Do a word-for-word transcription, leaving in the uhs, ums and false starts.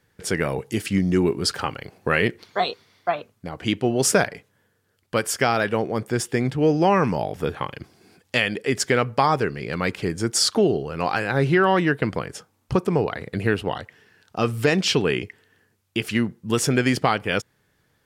ago if you knew it was coming, right? Right, right. Now, people will say, but Scott, I don't want this thing to alarm all the time. And it's going to bother me and my kids at school. And I, I hear all your complaints. Put them away. And here's why. Eventually, if you listen to these podcasts,